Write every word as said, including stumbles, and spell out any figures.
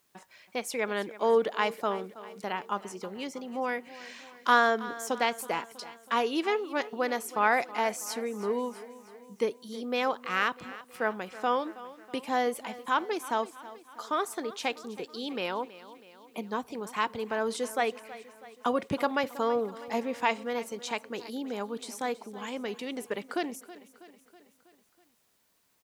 Instagram on an old iPhone that I obviously don't use anymore. Um, so that's that. I even re- went as far as to remove the email app from my phone because I found myself constantly checking the email and nothing was happening. But I was just like, I would pick up my phone every five minutes and check my email, which is like, why am I doing this? But I couldn't